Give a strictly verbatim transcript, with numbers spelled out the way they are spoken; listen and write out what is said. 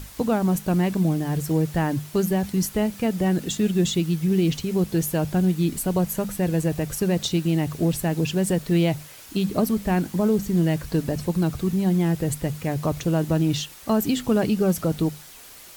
fogalmazta meg Molnár Zoltán. Hozzáfűzte, kedden sürgősségi gyűlést hívott össze a Tanügyi Szabad Szakszervezetek Szövetségének országos vezetője, így azután valószínűleg többet fognak tudni a nyáltesztekkel kapcsolatban is. Az iskola igazgató